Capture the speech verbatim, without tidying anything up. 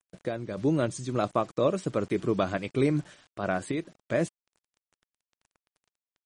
dan gabungan sejumlah faktor seperti perubahan iklim, parasit, pes,